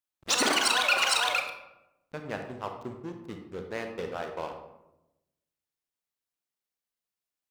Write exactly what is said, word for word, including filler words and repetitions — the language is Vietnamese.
Các nhà sinh học Trung Quốc chỉ ngược đen để loại bỏ.